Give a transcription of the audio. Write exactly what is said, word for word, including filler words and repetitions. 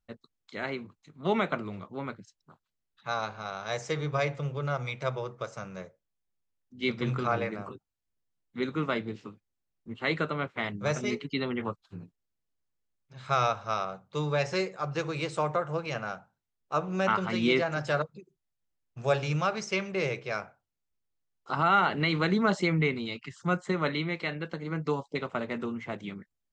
मैं तो क्या ही बोलते, वो मैं कर लूंगा, वो मैं कर सकता हूँ। हाँ हाँ, ऐसे भी भाई तुमको ना मीठा बहुत पसंद है, जी तो तुम बिल्कुल खा भाई लेना। बिल्कुल। बिल्कुल भाई बिल्कुल। मिठाई का तो मैं फैन हूँ, मतलब वैसे मीठी चीजें मुझे बहुत पसंद है। हाँ हाँ, तो वैसे अब देखो ये सॉर्ट आउट हो गया ना। अब मैं हाँ हाँ तुमसे ये ये जानना तो। चाह रहा हूँ कि वलीमा भी सेम डे है क्या? हाँ नहीं, वलीमा सेम डे नहीं है, किस्मत से वलीमे के अंदर तकरीबन दो हफ्ते का फर्क है दोनों शादियों में।